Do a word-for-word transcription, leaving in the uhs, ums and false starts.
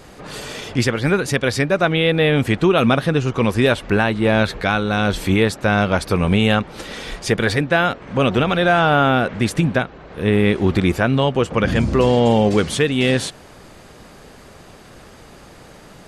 Y se presenta, se presenta también en Fitur, al margen de sus conocidas playas, calas, fiesta, gastronomía. Se presenta, bueno, de una manera distinta, eh, utilizando, pues por ejemplo, webseries,